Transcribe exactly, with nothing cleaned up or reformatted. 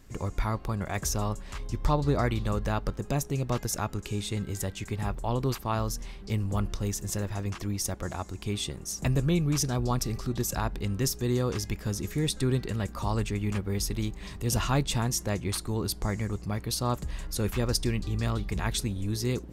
or PowerPoint or Excel. You probably already know that, but the best thing about this application is that you can have all of those files in one place instead of having three separate applications. And the main reason I want to include this app in this video is because if you're a student in like college or university, there's a high chance that your school is partnered with Microsoft. So if you have a student email, you can actually use it